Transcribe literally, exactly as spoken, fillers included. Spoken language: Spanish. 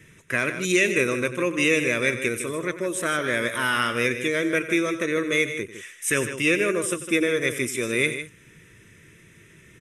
Buscar bien de dónde proviene, a ver quiénes son los responsables, a ver, a ver quién ha invertido anteriormente. ¿Se obtiene o no se obtiene beneficio de esto?